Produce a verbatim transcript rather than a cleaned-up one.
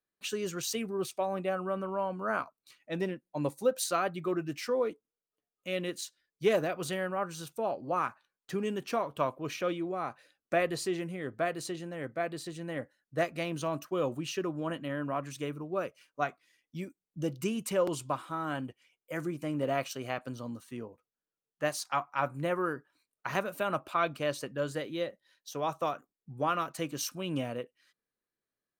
actually his receiver was falling down and run the wrong route. And then on the flip side, you go to Detroit and it's, yeah, that was Aaron Rodgers' fault. Why? Tune in to Chalk Talk. We'll show you why. Bad decision here, bad decision there, bad decision there. That game's on twelve. We should have won it and Aaron Rodgers gave it away. Like you, the details behind everything that actually happens on the field. That's, I, I've never, I haven't found a podcast that does that yet. So I thought, why not take a swing at it